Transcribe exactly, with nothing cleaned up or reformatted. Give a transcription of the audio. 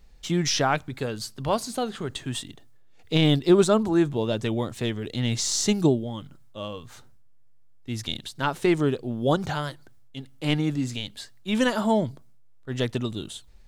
huge shock because the Boston Celtics were a two seed. And it was unbelievable that they weren't favored in a single one of these games. Not favored one time in any of these games. Even at home, projected to lose.